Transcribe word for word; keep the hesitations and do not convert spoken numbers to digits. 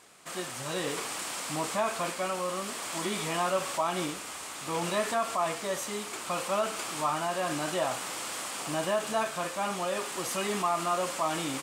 झरे मोठ्या खडकांवरून उडी घेणारं पाणी, डोंगराच्या पायथ्याशी खळखळत वाहणाऱ्या नद्या, नद्यातल्या खडकांमुळे उसळी मारणारं पाणी,